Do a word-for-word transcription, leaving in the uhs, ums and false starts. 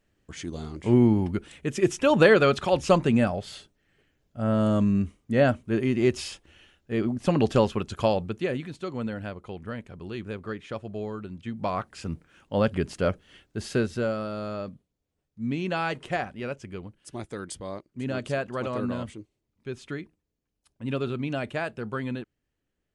Horseshoe Lounge. Ooh, it's it's still there though. It's called something else. Um, yeah, it, it's it, someone will tell us what it's called, but yeah, you can still go in there and have a cold drink. I believe they have a great shuffleboard and jukebox and all that good stuff. This says uh, Mean-Eyed Cat. Yeah, that's a good one. It's my third spot. Mean-Eyed Cat, right on uh, Fifth Street. And you know, there's a Mean-Eyed Cat. They're bringing it.